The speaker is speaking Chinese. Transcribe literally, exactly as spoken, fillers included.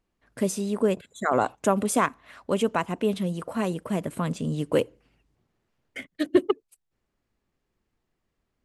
可惜衣柜太小了，装不下，我就把它变成一块一块的放进衣柜。